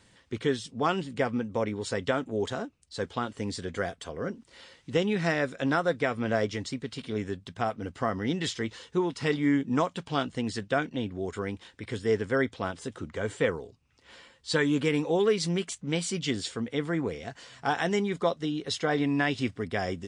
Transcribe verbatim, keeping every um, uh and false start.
Because one government body will say don't water, so plant things that are drought tolerant. Then you have another government agency, particularly the Department of Primary Industry, who will tell you not to plant things that don't need watering because they're the very plants that could go feral. So you're getting all these mixed messages from everywhere. Uh, and then you've got the Australian Native Brigade